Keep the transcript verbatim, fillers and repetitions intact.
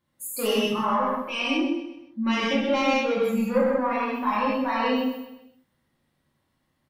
Take out ten multiplied with zero point five five